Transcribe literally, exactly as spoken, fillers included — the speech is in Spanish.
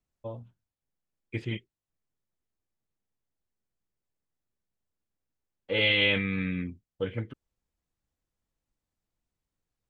Sí, sí. Em, por ejemplo,